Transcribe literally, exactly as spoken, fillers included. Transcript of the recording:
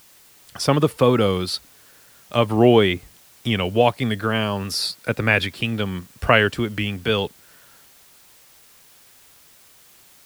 some of the photos of Roy, you know, walking the grounds at the Magic Kingdom prior to it being built,